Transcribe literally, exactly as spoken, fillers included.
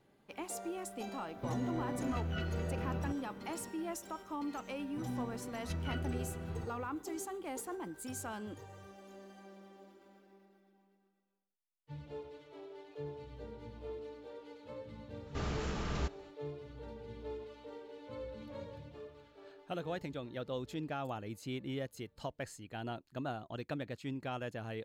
S B S 電台廣東話節目，即刻登入 sbs.com.au forward slash Cantonese， 瀏覽最新嘅新聞資訊。Hello， 各位聽眾，又到專家話你知呢一節 topic 時間啦。咁啊，我哋今日嘅專家咧就係